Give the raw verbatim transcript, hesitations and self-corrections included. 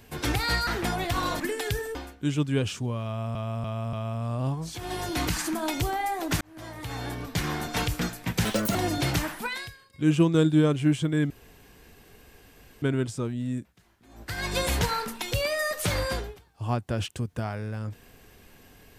Aujourd'hui à choix. Le journal de Adjo Chanel. Manuel Servi. Ratage total.